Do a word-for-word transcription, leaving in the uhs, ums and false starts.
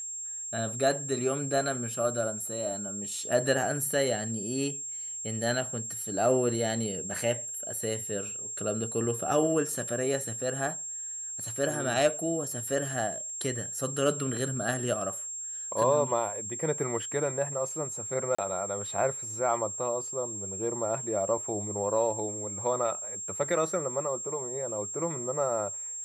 انا بجد اليوم ده انا مش هقدر انساه، انا مش قادر انسى يعني ايه ان انا كنت في الاول يعني بخاف اسافر والكلام ده كله. في اول سفرية سافرها اسافرها امم. معاكو واسافرها كده صد رد من غير ما اهلي يعرفوا. اه، كان ما دي كانت المشكله ان احنا اصلا سافرنا. انا انا مش عارف ازاي عملتها اصلا من غير ما اهلي يعرفوا ومن وراهم، واللي هو انا، انت فاكر اصلا لما انا قلت لهم ايه؟ انا قلت لهم ان انا